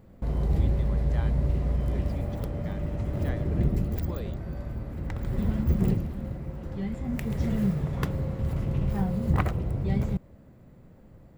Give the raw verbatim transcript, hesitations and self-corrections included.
วิทยาวันจันทร์เพื่อชื่นชมการวิจัยเรื่องกล้วย